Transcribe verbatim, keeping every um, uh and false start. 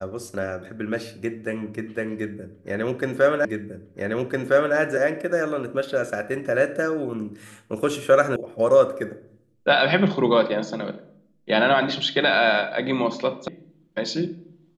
بص انا بحب المشي جدا جدا جدا، يعني ممكن فاهم انا جدا يعني ممكن فاهم انا قاعد زهقان كده، يلا نتمشى ساعتين ثلاثه ون... ونخش في شوارع حوارات كده. لا، بحب الخروجات يعني سنة. يعني انا ما عنديش مشكله أ- اجي مواصلات، ماشي،